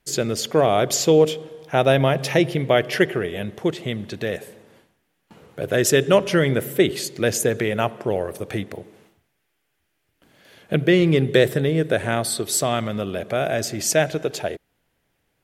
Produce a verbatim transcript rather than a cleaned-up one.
and the scribes sought how they might take him by trickery and put him to death. But they said, "Not during the feast, lest there be an uproar of the people." And being in Bethany at the house of Simon the leper, as he sat at the table,